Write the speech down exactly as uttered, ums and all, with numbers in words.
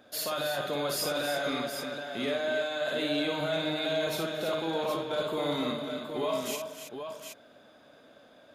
الصلاة والسلام. يا أيها الناس اتقوا ربكم واخشوا